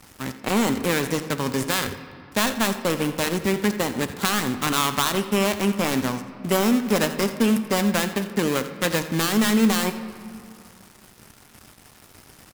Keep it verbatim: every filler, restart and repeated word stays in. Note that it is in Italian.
and irresistible dessert. Start by saving thirty-three percent with Prime on all body care and candles. Then get a fifteen stem bunch of tulips for just nine ninety-nine.